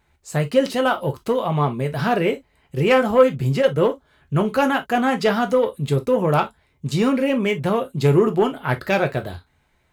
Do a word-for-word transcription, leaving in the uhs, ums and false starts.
Cycle ᱪᱟᱞᱟᱜ ᱚᱠᱛᱚ ᱟᱢᱟᱜ ᱢᱮᱫᱦᱟ ᱨᱮ ᱨᱮᱭᱟᱲ ᱦᱚᱭ ᱵᱷᱤᱡᱟᱹᱜ ᱫᱚ ᱱᱚᱝᱠᱟᱱᱟᱜ ᱠᱟᱱᱟ ᱡᱟᱦᱟᱸ ᱫᱚ ᱡᱚᱛᱚ ᱦᱚᱲᱟᱜ ᱡᱤᱭᱚᱱ ᱨᱮ ᱢᱤᱫ ᱫᱷᱟᱣ ᱡᱟᱹᱨᱩᱲ ᱵᱚᱱ ᱟᱴᱠᱟᱨ ᱟᱠᱟᱫᱟ ᱾